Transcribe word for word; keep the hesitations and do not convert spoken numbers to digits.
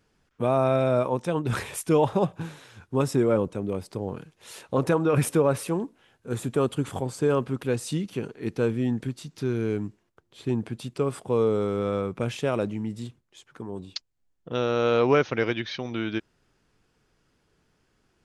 Bah, en termes de restaurant, moi c'est ouais, en termes de restaurant. Ouais. En termes de restauration, euh, c'était un truc français un peu classique et t'avais une petite, euh, tu sais, une petite offre euh, pas chère là du midi. Je sais plus comment on dit. Euh, ouais, enfin les réductions de, des